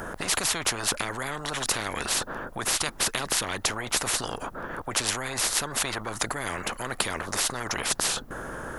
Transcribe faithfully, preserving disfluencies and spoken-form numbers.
These casuchas are round little towers, with steps outside to reach the floor, which is raised some feet above the ground on account of the snowdrifts.